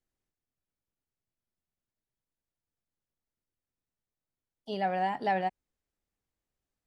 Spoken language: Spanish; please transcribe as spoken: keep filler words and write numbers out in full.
Y la verdad, la verdad